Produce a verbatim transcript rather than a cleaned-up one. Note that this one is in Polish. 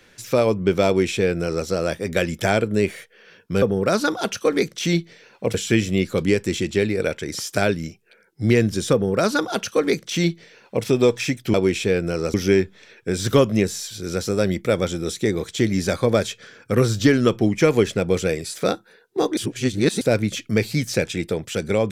odbywały się na zasadach egalitarnych, mężczyzną razem, aczkolwiek ci mężczyźni i kobiety siedzieli, raczej stali między sobą razem, aczkolwiek ci ortodoksi, którzy się na zasadzie, zgodnie z zasadami prawa żydowskiego chcieli zachować rozdzielnopłciowość nabożeństwa, mogli stawić mechicę, czyli tą przegrodę